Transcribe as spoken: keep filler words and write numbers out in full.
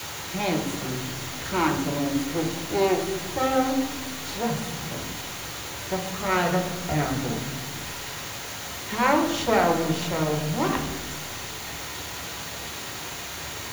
handsome countenance which is so trustful, the pride of airborne. How shall we show what?